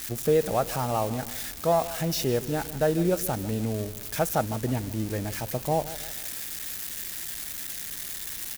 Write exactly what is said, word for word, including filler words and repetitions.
บุฟเฟ่แต่ว่าทางเราเนี่ยก็ให้เชฟเนี่ยได้เลือกสรรเมนูคัดสรรมาเป็นอย่างดีเลยนะครับแล้วก็